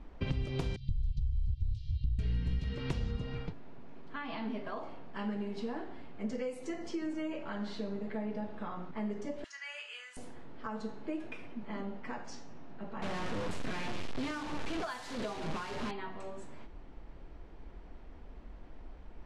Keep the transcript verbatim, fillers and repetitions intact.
Hi, I'm Hital. I'm Anuja, and today's Tip Tuesday on show me the curry dot com. And the tip for today is how to pick and cut a pineapple. Right. Now, people actually don't buy pineapples.